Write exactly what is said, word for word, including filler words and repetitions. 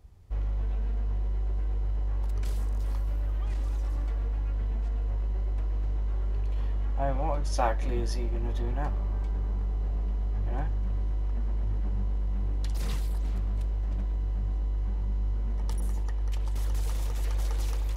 I mean, what exactly is he going to do now? You know?